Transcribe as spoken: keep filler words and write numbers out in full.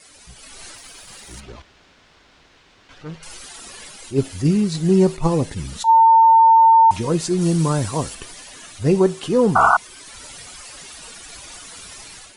If these Neapolitans rejoicing in my heart, they would kill me.